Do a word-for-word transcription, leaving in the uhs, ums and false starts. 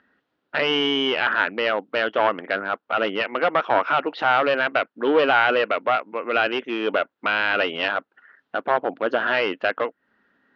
ให้อาหารแมวแมวจรเหมือนกันครับอะไรอย่างเงี้ยมันก็มาขอข้าวทุกเช้าเลยนะแบบรู้เวลาเลยแบบว่าเวเวลานี้คือแบบมาอะไรอย่างเงี้ยครับแล้วพ่อผมก็จะให้แต่ก็